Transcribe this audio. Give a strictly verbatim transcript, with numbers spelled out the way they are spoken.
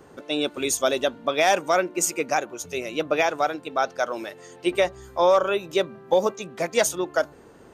करते हैं ये पुलिस वाले, जब बगैर वारंट किसी के घर घुसते हैं। ये बगैर वारंट की बात कर रहा हूँ मैं, ठीक है। और ये बहुत ही घटिया सलूक कर